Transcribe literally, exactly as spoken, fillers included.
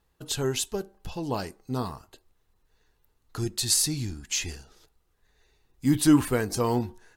terse but polite nod. Good to see you, Chill. You too, Fantôme.